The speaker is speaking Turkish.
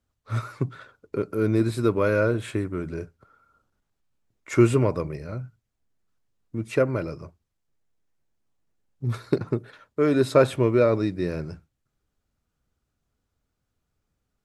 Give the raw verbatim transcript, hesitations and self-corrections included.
Ö- önerisi de bayağı şey böyle. Çözüm adamı ya. Mükemmel adam. Öyle saçma bir adıydı yani.